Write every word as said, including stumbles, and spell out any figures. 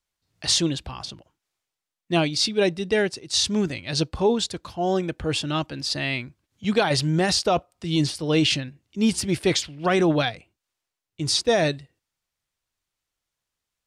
as soon as possible. Now, you see what I did there? It's, it's smoothing, as opposed to calling the person up and saying, you guys messed up the installation. It needs to be fixed right away. Instead,